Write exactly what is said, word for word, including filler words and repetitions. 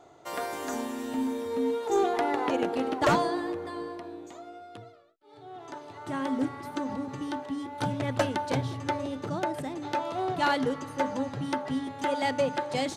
क्या लुत्फ हो पी पी के लबे चश्मे कौसर, क्या लुत्फ हो पी पी के लबे चश्मे